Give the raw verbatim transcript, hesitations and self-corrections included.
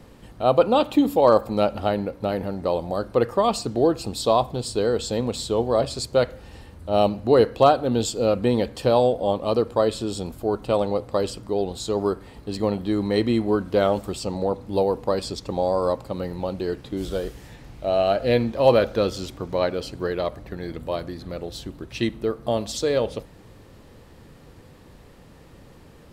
Uh, but not too far from that nine hundred dollar mark. But across the board, some softness there. Same with silver. I suspect, um, boy, if platinum is uh, being a tell on other prices and foretelling what price of gold and silver is going to do, maybe we're down for some more lower prices tomorrow or upcoming Monday or Tuesday. Uh, and all that does is provide us a great opportunity to buy these metals super cheap. They're on sale. So